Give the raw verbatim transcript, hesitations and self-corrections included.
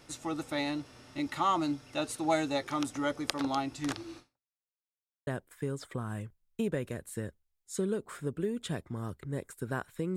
for the fan, and common, that's the wire that comes directly from line two. Depth feels fly. eBay gets it. So look for the blue check mark next to that thing